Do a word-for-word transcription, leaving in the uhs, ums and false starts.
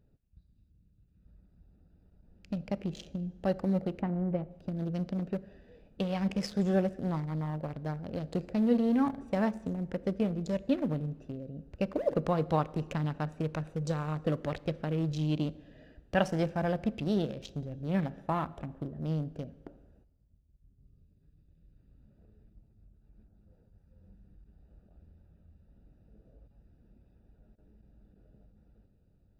Eh, capisci? Poi comunque i cani invecchiano, diventano più... E anche su giù dalle... No, no, guarda, io ho detto il cagnolino, se avessimo un pezzettino di giardino, volentieri. Perché comunque poi porti il cane a farsi le passeggiate, lo porti a fare i giri. Però se deve fare la pipì, esce in giardino e la fa tranquillamente.